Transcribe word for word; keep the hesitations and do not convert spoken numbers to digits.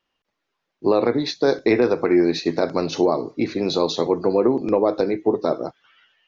La revista era de periodicitat mensual i fins al segon número no va tenir portada.